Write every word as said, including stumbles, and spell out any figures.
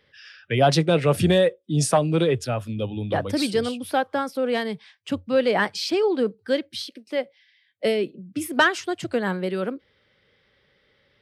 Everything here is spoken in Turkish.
Ve gerçekten rafine insanları etrafında bulundurmak istiyorsun. Ya tabii istiyorsun. Canım bu saatten sonra yani çok böyle yani şey oluyor garip bir şekilde e, biz ben şuna çok önem veriyorum.